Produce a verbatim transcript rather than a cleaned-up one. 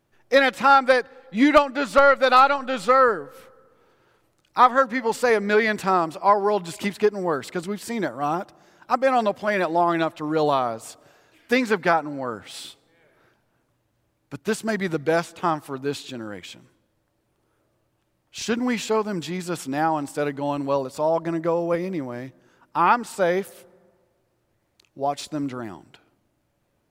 in a time that you don't deserve, that I don't deserve. I've heard people say a million times, our world just keeps getting worse, because we've seen it, right? I've been on the planet long enough to realize things have gotten worse. But this may be the best time for this generation. Shouldn't we show them Jesus now instead of going, well, it's all going to go away anyway? I'm safe. Watch them drowned.